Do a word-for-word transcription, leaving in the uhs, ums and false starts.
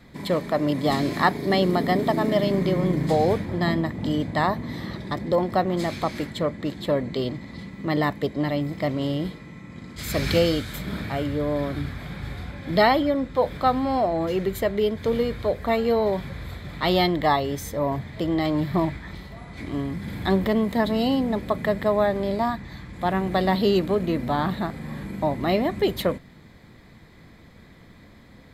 Picture kami dyan. At may maganda kami rin din boat na nakita. At doon kami napapicture-picture din. Malapit na rin kami sa gate. Ayun. Dayon po kamo. Ibig sabihin tuloy po kayo. Ayan guys. O, tingnan nyo. Mm. Ang ganda rin ng pagkagawa nila. Parang balahibo, diba? O, may picture.